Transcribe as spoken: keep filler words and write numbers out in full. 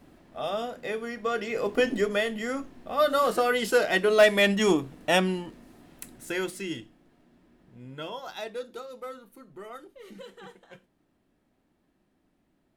Uh, everybody open your menu. Oh no, sorry sir, I don't like menu. I'm salesy. No, I don't talk about the food, bro.